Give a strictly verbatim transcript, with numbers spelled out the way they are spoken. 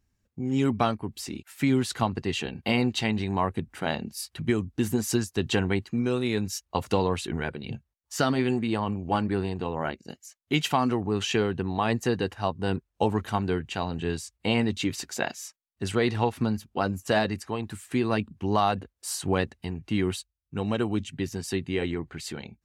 Near bankruptcy, fierce competition, and changing market trends to build businesses that generate millions of dollars in revenue. Some even beyond one billion dollars exits. Each founder will share the mindset that helped them overcome their challenges and achieve success. As Reid Hoffman once said, it's going to feel like blood, sweat, and tears, no matter which business idea you're pursuing.